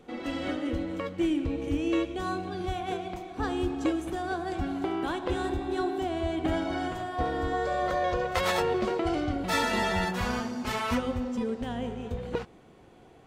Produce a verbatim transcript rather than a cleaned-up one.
Tìm khi nắng lên hay chiều rơi, ta nhắn nhau về đây. Trong chiều nay